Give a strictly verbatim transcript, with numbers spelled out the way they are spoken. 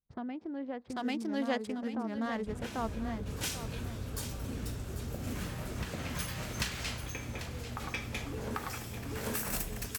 Somente nos jatinhos Somente nos jatinhos dos milionários, ia ser top, né?